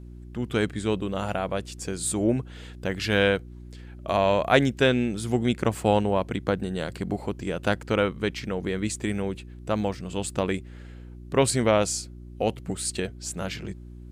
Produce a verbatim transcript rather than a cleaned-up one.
túto epizódu nahrávať cez Zoom, takže uh, ani ten zvuk mikrofónu a prípadne nejaké buchoty a tak, ktoré väčšinou viem vystrihnúť, tam možno zostali. Prosím vás, odpuste, snažili